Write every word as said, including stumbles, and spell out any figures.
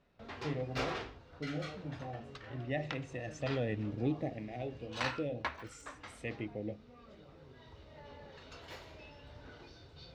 Pero como, como el viaje ese de hacerlo en ruta, en auto, moto, es, es épico, ¿no?